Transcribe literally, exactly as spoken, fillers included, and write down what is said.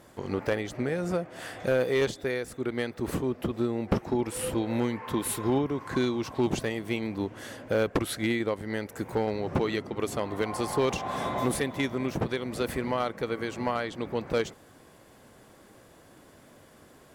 no ténis de mesa. Este é seguramente o fruto de um percurso muito seguro que os clubes têm vindo a prosseguir, obviamente que com o apoio e a colaboração do Governo dos Açores, no sentido de nos podermos afirmar cada vez mais no contexto